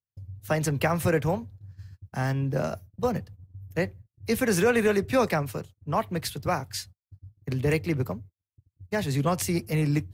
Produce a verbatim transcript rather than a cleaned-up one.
find some camphor at home and uh, burn it, right? If it is really, really pure camphor, not mixed with wax, it will directly become gaseous. You will not see any liquid